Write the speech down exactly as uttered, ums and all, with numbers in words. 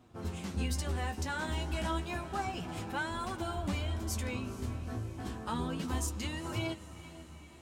You still have time, get on your way, follow the wind stream. All you must do is